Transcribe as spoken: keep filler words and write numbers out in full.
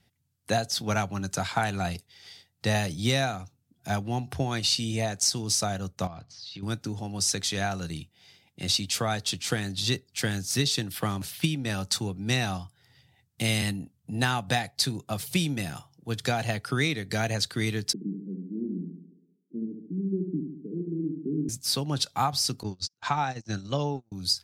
that's what I wanted to highlight. That, yeah, at one point she had suicidal thoughts. She went through homosexuality and she tried to transi- transition from female to a male and now back to a female, which God had created. God has created to so much obstacles, highs and lows,